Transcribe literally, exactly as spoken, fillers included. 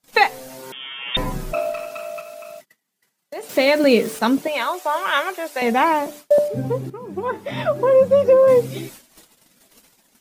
This sadly is something else. I'm, I'm gonna just say that. what, what is he doing?